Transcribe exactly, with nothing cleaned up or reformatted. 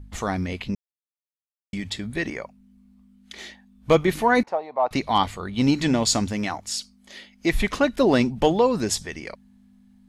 offer I'm making YouTube video. But before I tell you about the offer, you need to know something else. If you click the link below this video,